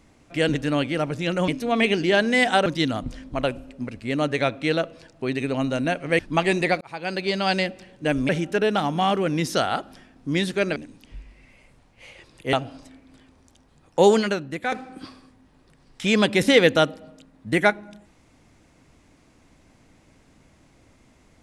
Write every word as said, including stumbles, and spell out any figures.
කියන්න හිතෙනවා කියලා අපිට සිංහලෙන් එතුමා මේක ලියන්නේ අර තියෙනවා මට මට කියනවා දෙකක් කියලා කොයි දෙකද මන් දන්නේ නැහැ හැබැයි මගෙන් දෙකක් අහගන්න කියනවානේ දැන් මේ හිතරේන අමාරුව නිසා මිනිස්සු කරන ඔවුන්ට දෙකක් කීම කෙසේ වෙතත් දෙකක්